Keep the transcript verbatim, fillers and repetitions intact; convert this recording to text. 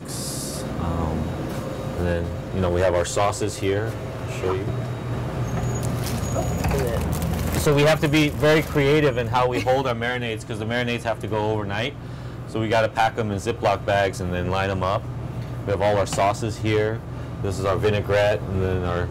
Um, and then, you know, we have our sauces here. I'll show you. So we have to be very creative in how we hold our marinades, because the marinades have to go overnight. So we got to pack them in Ziploc bags and then line them up. We have all our sauces here. This is our vinaigrette, and then our